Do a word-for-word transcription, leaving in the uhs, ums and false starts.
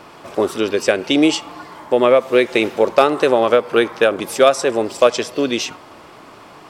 Consiliul Județean Timiș. Vom avea proiecte importante, vom avea proiecte ambițioase, vom face studii și